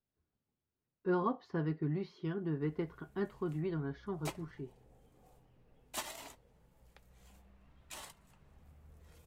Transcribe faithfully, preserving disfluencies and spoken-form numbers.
Europe savait que Lucien devait être introduit dans la chambre à coucher.